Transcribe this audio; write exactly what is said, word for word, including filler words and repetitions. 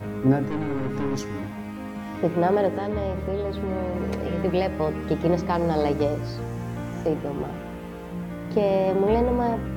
Να την ρωτήσουμε. Συχνά με ρωτάνε οι φίλες μου, γιατί βλέπω και εκείνες κάνουν αλλαγές σύντομα. Και μου λένε, μα